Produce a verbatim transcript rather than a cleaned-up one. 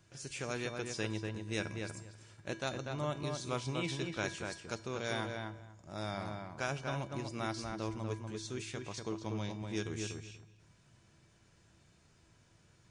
Человека ценит верность. Это одно из важнейших качеств, которое э, каждому из нас должно быть присуще, поскольку мы верующие.